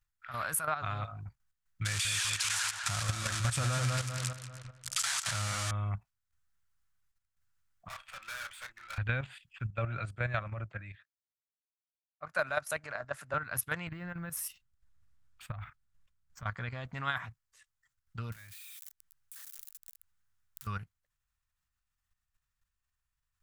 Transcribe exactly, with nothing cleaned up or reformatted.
اه اسال واحد منهم. آه ماشي. هقول لك مثلا آه اكتر لاعب سجل اهداف في الدوري الاسباني على مر التاريخ. اكتر لاعب سجل اهداف في الدوري الاسباني ليونيل ميسي. صح صح كده كده اتنين واحد. دور ماشي. دوري.